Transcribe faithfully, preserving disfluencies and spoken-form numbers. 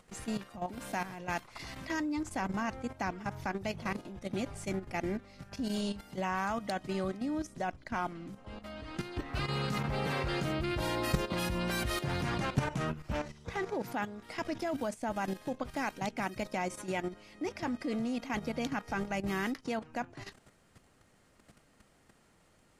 สี่ของสหรัฐท่านยังสามารถติดตามรับฟังได้ทางอินเทอร์เน็ตเช่นกันที่ ลาว ดอท วี โอ นิวส์ ดอท คอม ท่านผู้ฟังข้าพเจ้าบัวสวรรค์ผู้ประกาศรายการกระจายเสียงในค่ำคืนนี้ท่านจะได้รับฟังรายงานเกี่ยวกับ